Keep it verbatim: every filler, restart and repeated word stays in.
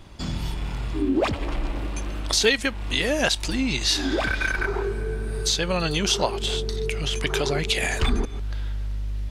Save it. Yes, please. Save it on a new slot. Just because I can.